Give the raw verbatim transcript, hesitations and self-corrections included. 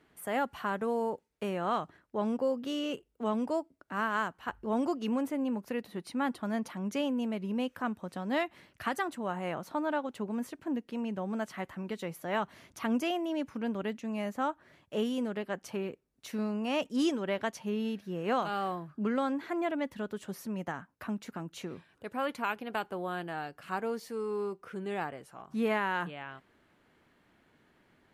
있어요. 바로예요. 원곡이 원곡 아, 바, 원곡 이문세님 목소리도 좋지만 저는 장재인님의 리메이크한 버전을 가장 좋아해요. 서늘하고 조금은 슬픈 느낌이 너무나 잘 담겨져 있어요. 장재인님이 부른 노래 중에서 A 노래가 제일 중에 이 노래가 제일이에요. Oh. 물론 한여름에 들어도 좋습니다. 강추 강추. They're probably talking about the one uh, 가로수 그늘 아래서. Yeah. Yeah.